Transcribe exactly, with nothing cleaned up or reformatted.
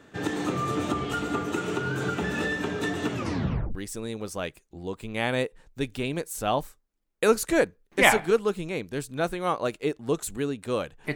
recently and was like looking at it. The game itself, it looks good. It's yeah. a good looking game. There's nothing wrong. Like, it looks really good. It,